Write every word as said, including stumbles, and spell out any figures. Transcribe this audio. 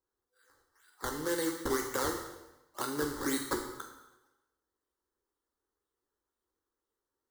அண்ணனை போயிட்டால் அண்ணன் பிடிப்பு.